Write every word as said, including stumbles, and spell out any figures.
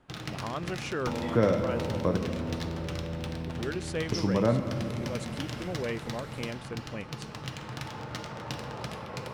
The Hans are sure. We're to save the race. We must keep them away from our camps and plants.